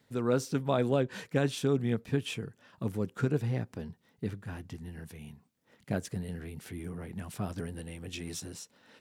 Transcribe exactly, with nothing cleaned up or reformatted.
the rest of my life. God showed me a picture of what could have happened if God didn't intervene. God's going to intervene for you right now, Father, in the name of Jesus.